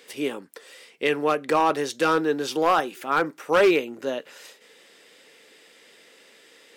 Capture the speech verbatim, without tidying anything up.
him in what God has done in his life. I'm praying that